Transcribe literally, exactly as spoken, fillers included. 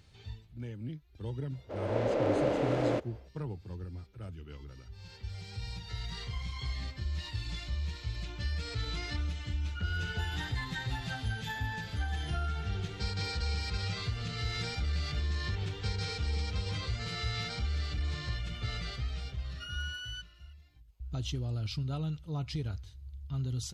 Dnevni program na romskom i srpskom jeziku prvog programa Radio Beograda. Paćevala Šundalan Lačirat, Anderos